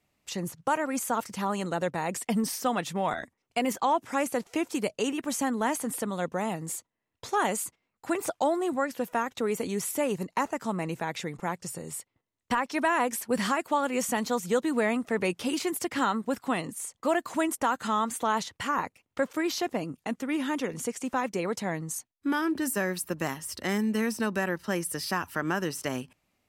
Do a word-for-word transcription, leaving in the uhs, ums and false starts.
buttery soft Italian leather bags, and so much more. And is all priced at fifty to eighty percent less than similar brands. Plus, Quince only works with factories that use safe and ethical manufacturing practices. Pack your bags with high-quality essentials you'll be wearing for vacations to come with Quince. Go to quince.com slash pack for free shipping and three sixty-five day returns. Mom deserves the best, and there's no better place to shop for Mother's Day